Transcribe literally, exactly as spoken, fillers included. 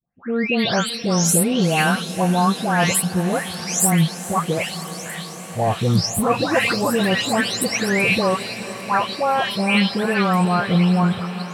Region of Slovenia alongside Dwarfs and Bucket. Awesome. Most of the women attempts to create both outlaw and good aroma in one